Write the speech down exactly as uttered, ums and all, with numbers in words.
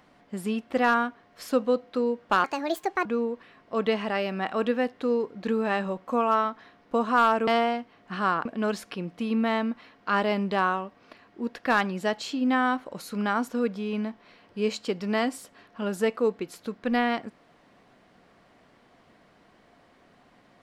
Zítra v sobotu pátého listopadu odehrajeme odvetu druhého kola poháru E H norským týmem Arendal. Utkání začíná v osmnáct hodin. Ještě dnes lze koupit vstupné